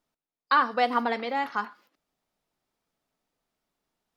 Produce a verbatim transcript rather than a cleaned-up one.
อ่ะแวนทำอะไรไม่ได้คะ